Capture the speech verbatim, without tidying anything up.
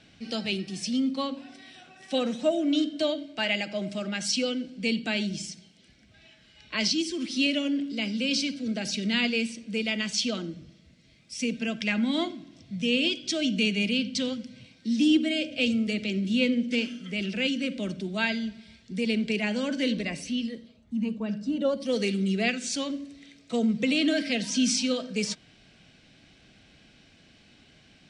mil novecientos veinticinco forjó un hito para la conformación del país. Allí surgieron las leyes fundacionales de la nación. Se proclamó de hecho y de derecho libre e independiente del rey de Portugal, del emperador del Brasil y de cualquier otro del universo, con pleno ejercicio de su